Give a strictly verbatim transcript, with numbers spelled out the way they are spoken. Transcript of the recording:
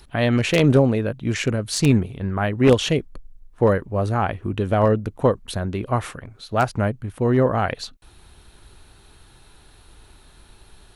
I am ashamed only that you should have seen me in my real shape, for it was I who devoured the corpse and the offerings last night before your eyes."